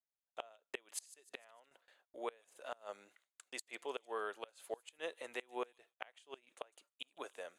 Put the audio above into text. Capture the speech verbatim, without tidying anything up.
uh, they would sit down with um, these people that were less fortunate, and they would actually like eat with them.